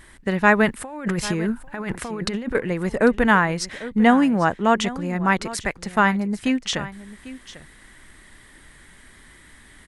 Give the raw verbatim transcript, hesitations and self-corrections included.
that if I went forward with you, I went forward deliberately with open eyes, knowing what, logically, I might expect to find in the future.